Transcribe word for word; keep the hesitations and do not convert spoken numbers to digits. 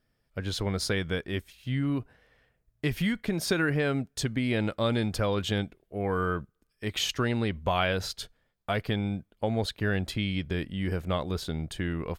I just want to say that if you if you consider him to be an unintelligent or extremely biased, I can almost guarantee that you have not listened to a